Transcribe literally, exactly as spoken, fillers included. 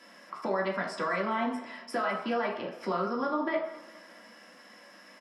four different storylines. So I feel like it flows a little bit